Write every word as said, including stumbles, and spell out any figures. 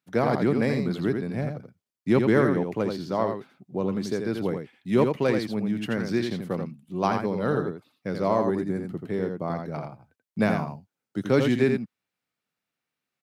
God, your name is written in heaven. Your burial place is already, well, let me say it this way. Your place when you transition from life on earth has already been prepared by God. Now, because you didn't